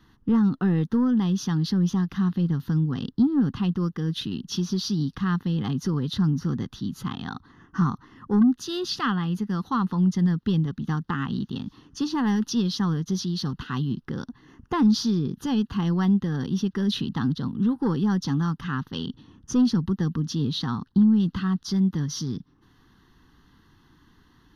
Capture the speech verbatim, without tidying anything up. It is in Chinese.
让耳朵来享受一下咖啡的氛围，因为有太多歌曲其实是以咖啡来作为创作的题材哦。好，我们接下来这个画风真的变得比较大一点，接下来要介绍的这是一首台语歌，但是在台湾的一些歌曲当中，如果要讲到咖啡，这一首不得不介绍，因为它真的是